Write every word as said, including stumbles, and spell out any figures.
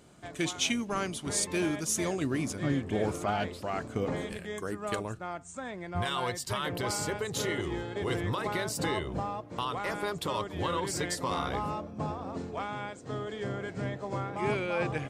Because chew rhymes with stew, that's the only reason. Oh, you glorified fry cook. Yeah, grape killer. Now it's time to sip and chew with Mike and Stu on F M Talk one oh six point five. Good